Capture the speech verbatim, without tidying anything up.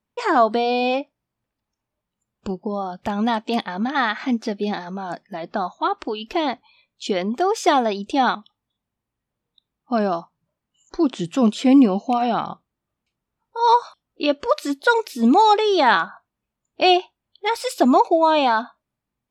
好呗。不过当那边阿嬷和这边阿嬷来到花圃一看，全都吓了一跳。哎呀，不止种牵牛花呀，哦，也不止种紫茉莉呀。诶，那是什么花呀？